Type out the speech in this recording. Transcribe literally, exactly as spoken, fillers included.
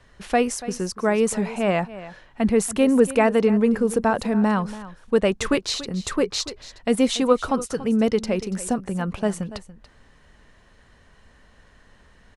Her face was as grey as her hair, and her skin was gathered in wrinkles about her mouth, where they twitched and twitched, as if she were constantly meditating something unpleasant.